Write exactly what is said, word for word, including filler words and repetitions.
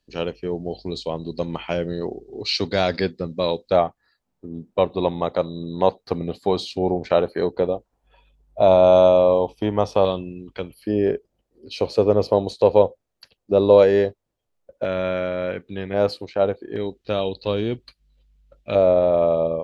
مش عارف ايه ومخلص وعنده دم حامي و- والشجاع جدا بقى وبتاع. برضه لما كان نط من فوق السور ومش عارف ايه وكده. آه وفي مثلا كان في شخصية تانية اسمها مصطفى. ده اللي هو ايه، آه ابن ناس ومش عارف ايه وبتاع وطيب. آه